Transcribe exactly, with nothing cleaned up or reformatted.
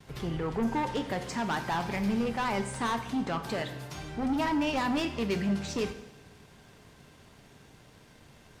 कि लोगों को एक अच्छा वातावरण मिलेगा। साथ ही डॉक्टर पूनिया ने आमिर के विभिन्न क्षेत्र